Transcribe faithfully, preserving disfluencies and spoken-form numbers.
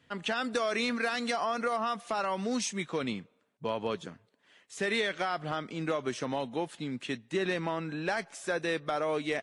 کم کم داریم رنگ آن را هم فراموش می‌کنیم. بابا جان، سری قبل هم این را به شما گفتیم که دلمان لک زده برای